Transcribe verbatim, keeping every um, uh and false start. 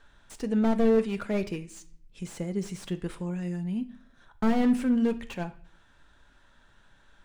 "To the mother of Eucrates," he said as he stood before Ione, "I am from Leuctra."